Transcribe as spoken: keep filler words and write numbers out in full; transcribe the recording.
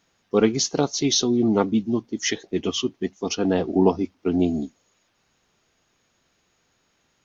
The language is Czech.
Po registraci jsou jim nabídnuty všechny dosud vytvořené úlohy k plnění.